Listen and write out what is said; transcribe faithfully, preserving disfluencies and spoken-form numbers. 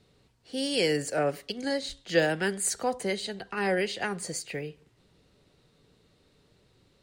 He is of English, German, Scottish and Irish ancestry.